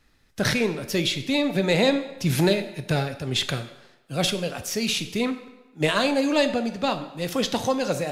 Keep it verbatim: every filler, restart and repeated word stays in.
תכין עצי שיטים, ומהם תבנה את המשכן. רש"י אומר, עצי שיטים, מאין היו להם במדבר? מאיפה יש את החומר הזה?